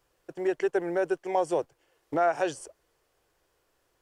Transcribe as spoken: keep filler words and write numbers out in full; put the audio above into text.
ثلاثمائة لتر من ماده المازوت مع حجز